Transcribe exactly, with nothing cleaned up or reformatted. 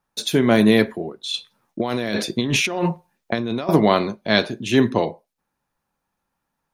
two main airports, one at Incheon and another one at Gimpo.